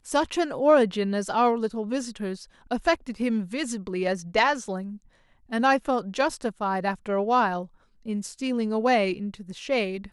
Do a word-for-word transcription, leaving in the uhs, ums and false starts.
Such an origin as our little visitor's affected him visibly as dazzling, and I felt justified after a while in stealing away into the shade.